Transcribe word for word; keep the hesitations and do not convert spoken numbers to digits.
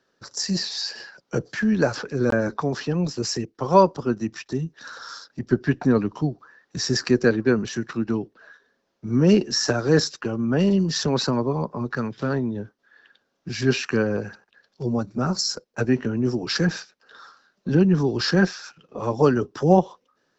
parti n'a plus la, la confiance de ses propres députés, il ne peut plus tenir le coup. Et c'est ce qui est arrivé à M. Trudeau. Mais ça reste que même si on s'en va en campagne jusqu'au mois de mars avec un nouveau chef, le nouveau chef aura le poids